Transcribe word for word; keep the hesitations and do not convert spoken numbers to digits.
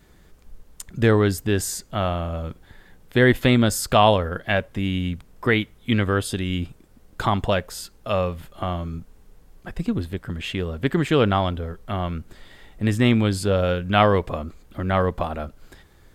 there was this uh, very famous scholar at the great university complex of, um, I think it was Vikramashila, Vikramashila Nalanda, um, and his name was uh, Naropa or Naropada.